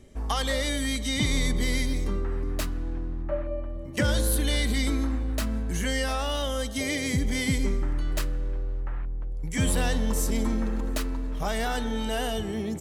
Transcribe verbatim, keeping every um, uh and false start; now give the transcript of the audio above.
Alev gibi gözlerin, rüya gibi güzelsin hayallerde.